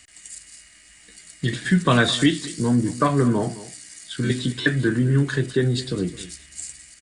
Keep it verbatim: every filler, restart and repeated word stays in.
Il fut par la suite membre du Parlement, sous l'étiquette de l'Union chrétienne historique.